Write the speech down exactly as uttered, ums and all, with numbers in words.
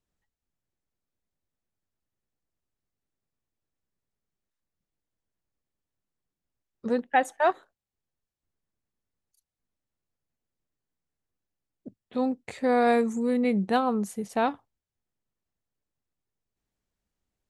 Votre passeport? Donc, euh, vous venez d'Inde, c'est ça?